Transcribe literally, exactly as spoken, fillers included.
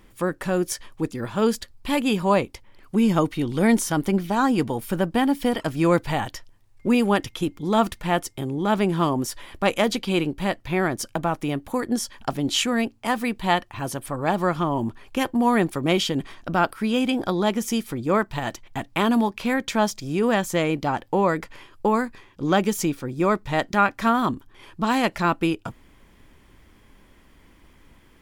Fur Coats with your host, Peggy Hoyt. We hope you learned something valuable for the benefit of your pet. We want to keep loved pets in loving homes by educating pet parents about the importance of ensuring every pet has a forever home. Get more information about creating a legacy for your pet at animal care trust u s a dot org or legacy for your pet dot com. Buy a copy of